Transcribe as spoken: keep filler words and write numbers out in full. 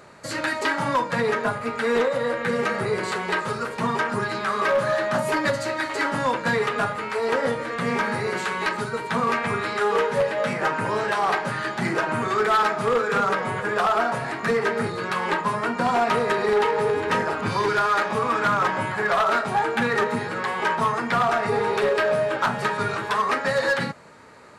लग के तेरी रेशमी जुल्फों खुलियों हंस नशे विच हो गए लग के तेरी रेशमी जुल्फों खुलियों तेरा गोरा तेरा गोरा गोरा मुखड़ा मेरे दिलों बांधा है तेरा गोरा गोरा मुखड़ा मेरे दिलों बांधा है अज जुल्फों